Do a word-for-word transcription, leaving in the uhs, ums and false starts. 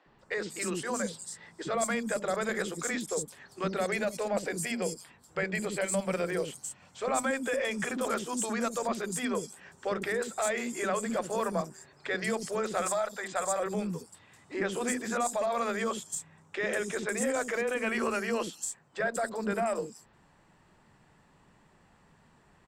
es ilusiones. Y solamente a través de Jesucristo nuestra vida toma sentido. Bendito sea el nombre de Dios. Solamente en Cristo Jesús tu vida toma sentido, porque es ahí y la única forma que Dios puede salvarte y salvar al mundo. Y Jesús dice la palabra de Dios, que el que se niega a creer en el Hijo de Dios ya está condenado.